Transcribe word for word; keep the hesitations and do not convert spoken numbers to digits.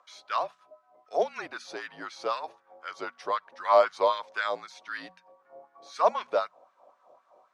stuff, only to say to yourself as a truck drives off down the street, some of that